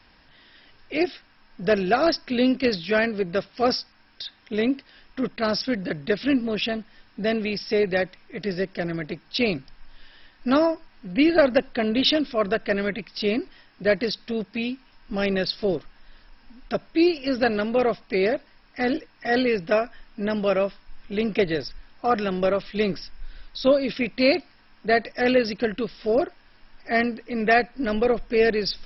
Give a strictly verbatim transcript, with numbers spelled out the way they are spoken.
If the last link is joined with the first link to transmit the different motion, then we say that it is a kinematic chain. Now these are the conditions for the kinematic chain, that is two p minus four. The p is the number of pair, L, L is the number of linkages or number of links. So if we take that L is equal to four and in that number of pair is